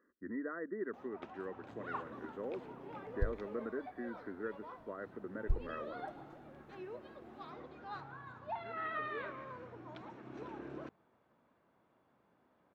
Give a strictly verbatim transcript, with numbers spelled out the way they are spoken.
You need I D to prove that you're over twenty-one years old. Jails are limited to preserve the supply for the medical marijuana.